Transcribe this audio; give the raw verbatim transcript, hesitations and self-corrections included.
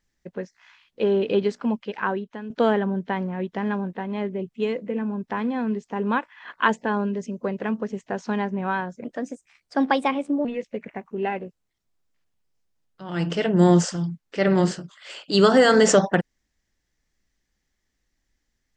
pues eh, ellos como que habitan toda la montaña, habitan la montaña desde el pie de la montaña donde está el mar hasta donde se encuentran pues estas zonas nevadas. Entonces, son paisajes muy espectaculares. Ay, qué hermoso, qué hermoso. ¿Y vos de dónde sos?